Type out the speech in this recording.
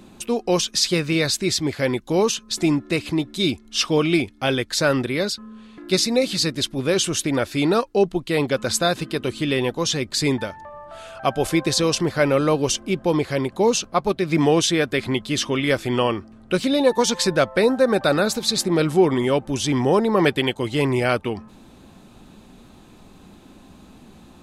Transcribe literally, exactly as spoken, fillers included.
του ως σχεδιαστής μηχανικός στην Τεχνική Σχολή Αλεξάνδρειας και συνέχισε τις σπουδές του στην Αθήνα, όπου και εγκαταστάθηκε το χίλια εννιακόσια εξήντα. Αποφοίτησε ως μηχανολόγος υπομηχανικός από τη Δημόσια Τεχνική Σχολή Αθηνών. Το χίλια εννιακόσια εξήντα πέντε μετανάστευσε στη Μελβούρνη, όπου ζει μόνιμα με την οικογένειά του.